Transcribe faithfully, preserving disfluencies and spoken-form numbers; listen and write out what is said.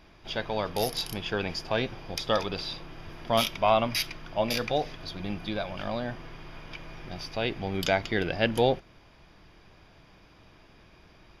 Check all our bolts, make sure everything's tight. We'll start with this front bottom alternator bolt because we didn't do that one earlier. That's tight. We'll move back here to the head bolt.